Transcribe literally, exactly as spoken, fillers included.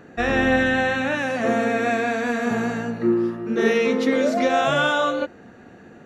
nature's gone.